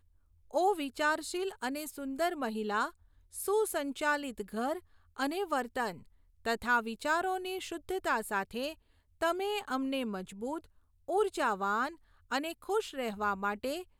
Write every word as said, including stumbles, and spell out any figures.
ઓ વિચારશીલ અને સુંદર મહિલા, સુસંચાલિત ઘર અને વર્તન, તથા વિચારોની શુદ્ધતા સાથે, તમે અમને મજબૂત, ઊર્જાવાન અને ખુશ રહેવા માટે